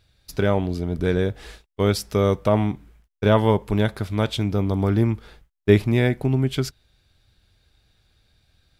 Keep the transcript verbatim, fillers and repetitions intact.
индустриално земеделие. Тоест там трябва по някакъв начин да намалим техния икономически